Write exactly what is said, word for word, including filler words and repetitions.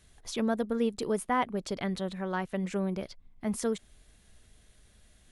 Your mother believed it was that which had entered her life and ruined it, and so